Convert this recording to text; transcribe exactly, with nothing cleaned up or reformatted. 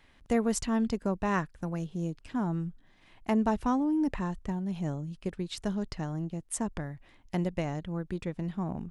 There was time to go back the way he had come, and by following the path down the hill he could reach the hotel and get supper and a bed or be driven home.